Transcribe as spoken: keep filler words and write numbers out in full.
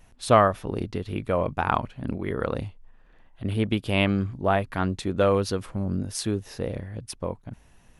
Sorrowfully did he go about, and wearily, and he became like unto those of whom the soothsayer had spoken.